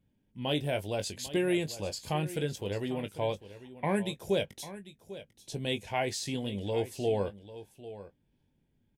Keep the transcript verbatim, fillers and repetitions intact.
might have less experience, less confidence, whatever you want to call it, aren't equipped to make high ceiling, low floor